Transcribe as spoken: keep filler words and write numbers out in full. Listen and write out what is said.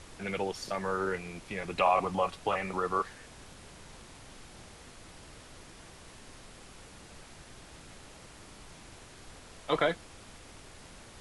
in the middle of summer, and you know the dog would love to play in the river. Okay.